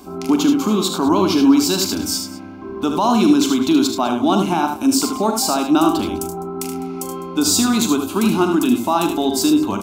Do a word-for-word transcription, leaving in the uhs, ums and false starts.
which improves corrosion resistance. The volume is reduced by one half and support side mounting. The series with three hundred five volts input